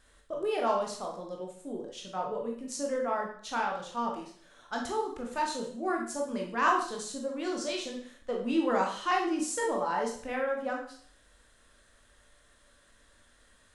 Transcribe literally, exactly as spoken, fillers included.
But we had always felt a little foolish about what we considered our childish hobbies, until the professor's words suddenly roused us to the realization that we were a highly civilized pair of youngsters.